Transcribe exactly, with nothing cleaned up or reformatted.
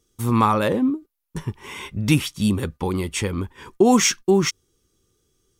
V malém? Dychtíme po něčem. Už, už.